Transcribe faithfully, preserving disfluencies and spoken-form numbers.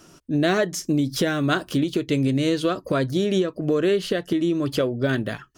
NADS ni chama kilichotengenezwa kwa ajili ya kuboresha kilimo cha Uganda.